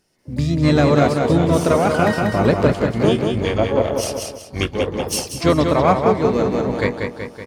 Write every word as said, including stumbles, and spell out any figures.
Vine laborar, tú no trabajas, vale, perfecto. Mi permiso. Yo no trabajo, yo duermo, ok, ok, ok.